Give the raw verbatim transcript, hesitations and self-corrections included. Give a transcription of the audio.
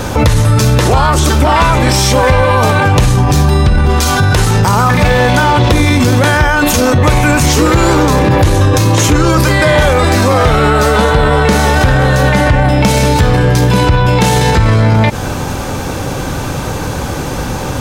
Washed upon the shore, I may not be your answer, but the truth, truth in every word.